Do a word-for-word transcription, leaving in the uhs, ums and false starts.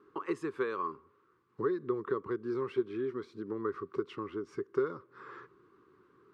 S F R. Oui, donc après dix ans chez G E, je me suis dit, bon, bah, il faut peut-être changer de secteur.